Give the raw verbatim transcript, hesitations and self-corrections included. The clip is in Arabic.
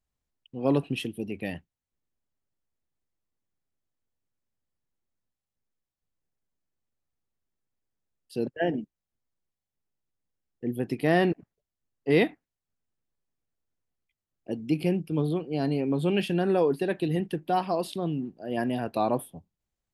غلط، مش الفاتيكان. صدقني. الفاتيكان. ايه؟ اديك هنت، ما اظن يعني ما اظنش ان انا لو قلت لك الهنت بتاعها اصلا يعني هتعرفها.